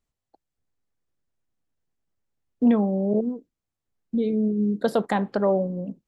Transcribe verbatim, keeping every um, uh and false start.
หนูมีประสบการณ์ตรง